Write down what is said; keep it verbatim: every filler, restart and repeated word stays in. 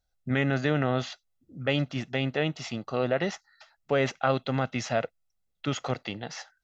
menos de unos veinte, veinte, veinticinco dólares, puedes automatizar tus cortinas.